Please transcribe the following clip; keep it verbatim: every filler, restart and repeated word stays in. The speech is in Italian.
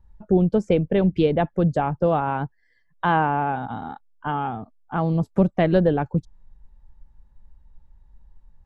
appunto sempre un piede appoggiato a, a, a, a uno sportello della cucina.